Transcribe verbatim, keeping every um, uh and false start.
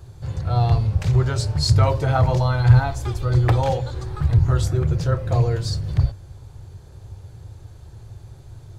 Um, we're just stoked to have a line of hats that's ready to roll, and personally with the Terp colors.